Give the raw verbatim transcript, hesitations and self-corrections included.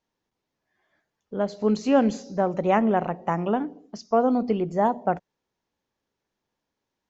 Les funcions del triangle rectangle es poden utilitzar per